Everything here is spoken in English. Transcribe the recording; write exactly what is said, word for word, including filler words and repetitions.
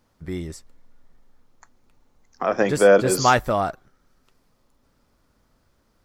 bees. I think just, that just is just my thought.